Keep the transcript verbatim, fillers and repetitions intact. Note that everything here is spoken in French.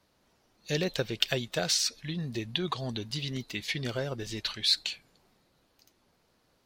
Elle est avec Aïtas l'une des deux grandes divinités funéraires des Étrusques.